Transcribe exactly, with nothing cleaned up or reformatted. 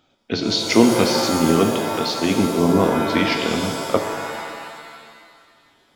Es ist schon faszinierend, dass Regenwürmer und Seesterne ab